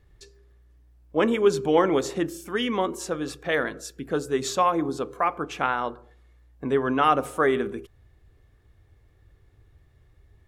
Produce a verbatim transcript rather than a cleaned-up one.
when he was born, was hid three months of his parents because they saw he was a proper child and they were not afraid of the king.